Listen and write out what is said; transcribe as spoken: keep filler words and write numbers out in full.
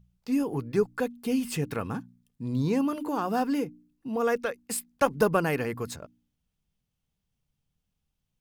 त्यो उद्योगका केही क्षेत्रमा नियमनको अभावले मलाई त स्तब्ध बनाइरहेको छ।